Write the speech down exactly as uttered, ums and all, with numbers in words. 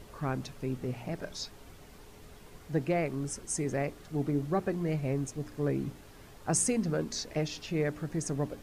crime to feed their habit. The gangs, says ACT, will be rubbing their hands with glee, a sentiment ASH Chair Professor Robert